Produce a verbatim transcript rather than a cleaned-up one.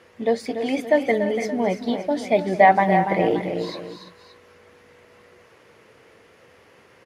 Los ciclistas del mismo equipo se ayudaban entre ellos.